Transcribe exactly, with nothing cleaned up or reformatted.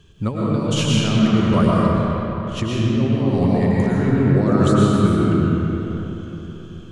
No one else should now be invited. She will be alone and clearing the waters of the food.